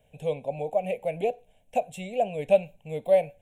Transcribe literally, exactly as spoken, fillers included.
thường có mối quan hệ quen biết, thậm chí là người thân, người quen